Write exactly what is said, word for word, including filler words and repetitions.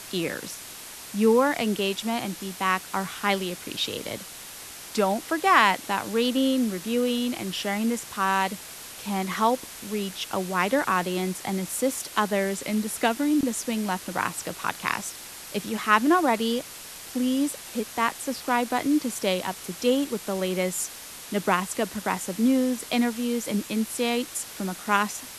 ears. Your engagement and feedback are highly appreciated. Don't forget that rating, reviewing, and sharing this pod can help reach a wider audience and assist others in discovering the Swing Left Nebraska podcast. If you haven't already, please hit that subscribe button to stay up to date with the latest Nebraska progressive news, interviews, and insights from across